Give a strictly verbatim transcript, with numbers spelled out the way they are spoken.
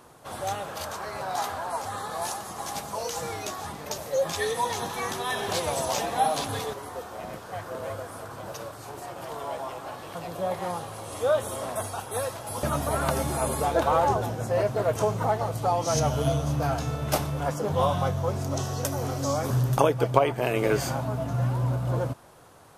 Good. Good. I was at a party. Say after I couldn't hang on stall I have winning star. And I said, well, my points. I like the pipe hangers.